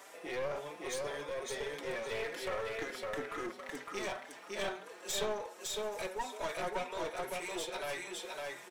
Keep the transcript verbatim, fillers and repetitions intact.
Yeah, was yeah, there that day? Yeah, Dave, sorry, good, sorry, good group, good group. Yeah, yeah. So, so at one point I got confused, and I, and I.